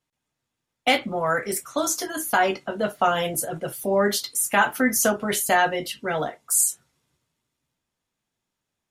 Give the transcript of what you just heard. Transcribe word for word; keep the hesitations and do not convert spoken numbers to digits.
Edmore is close to the site of the finds of the forged Scotford Soper Savage relics.